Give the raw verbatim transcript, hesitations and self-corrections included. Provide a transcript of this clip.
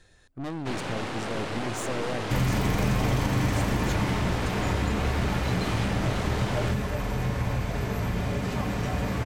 Among these papers are the S O S.